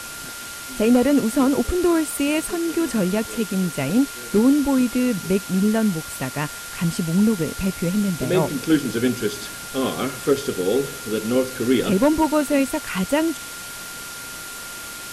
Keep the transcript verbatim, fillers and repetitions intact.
자, 이날은 우선 오픈도어스의 선교 전략 책임자인 론 보이드 맥밀런 목사가 감시 목록을 발표했는데요. 앨범 보고서에서 가장